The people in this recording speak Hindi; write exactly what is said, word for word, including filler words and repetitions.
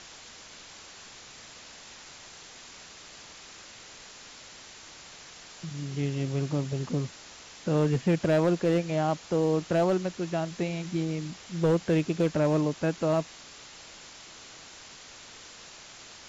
जी जी बिल्कुल बिल्कुल। तो जैसे ट्रैवल करेंगे आप, तो ट्रैवल में तो जानते हैं कि बहुत तरीके का ट्रैवल होता है, तो आप